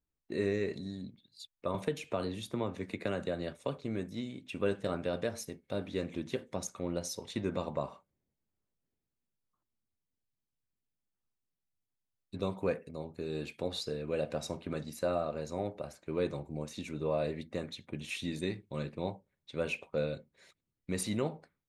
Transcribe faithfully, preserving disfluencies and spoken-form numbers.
Et, l- bah, en fait, je parlais justement avec quelqu'un la dernière fois qui me dit, tu vois, le terrain berbère, c'est pas bien de le dire parce qu'on l'a sorti de barbare. Et donc, ouais, donc euh, je pense, euh, ouais, la personne qui m'a dit ça a raison parce que, ouais, donc moi aussi, je dois éviter un petit peu d'utiliser, honnêtement. Tu vois, je, pr- euh, mais sinon.